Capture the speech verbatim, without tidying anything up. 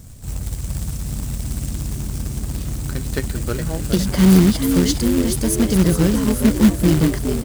Ich kann mir nicht vorstellen, dass das mit dem Geröllhaufen unten in der